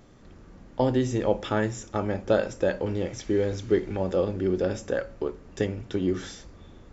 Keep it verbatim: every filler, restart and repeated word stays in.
all this he opines are methods that only experienced brick model builders that would think to use